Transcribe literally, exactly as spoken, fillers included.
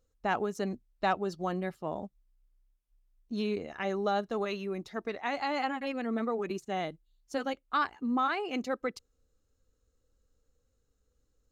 That was an that was wonderful. You, I love the way you interpret. I, I, I don't even remember what he said. So, like, I, my interpretation